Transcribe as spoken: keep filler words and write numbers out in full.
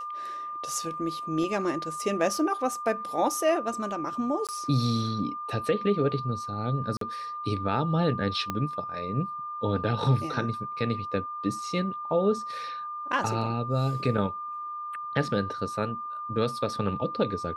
Das würde mich mega mal interessieren. Weißt du noch, was bei Bronze, was man da machen muss? I, tatsächlich wollte ich nur sagen, also ich war mal in einem Schwimmverein und darum kann Ja. ich, kenne ich mich da ein bisschen aus. Ah, super. Aber genau, erstmal interessant, du hast was von einem Otter gesagt.